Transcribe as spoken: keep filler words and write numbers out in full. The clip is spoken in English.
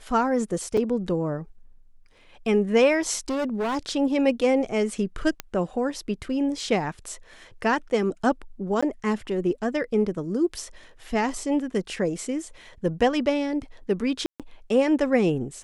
far as the stable door. And there stood watching him again as he put the horse between the shafts, got them up one after the other into the loops, fastened the traces, the belly band, the breeching, and the reins.